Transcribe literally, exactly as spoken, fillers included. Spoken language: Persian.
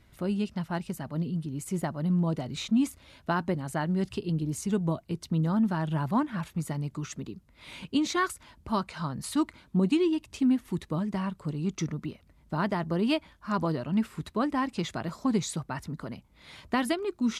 وای یک نفر که زبان انگلیسی زبان مادریش نیست و به نظر میاد که انگلیسی رو با اطمینان و روان حرف میزنه گوش میدیم. این شخص پاک هان سوک مدیر یک تیم فوتبال در کره جنوبیه و درباره هواداران فوتبال در کشور خودش صحبت میکنه. در ضمن گوش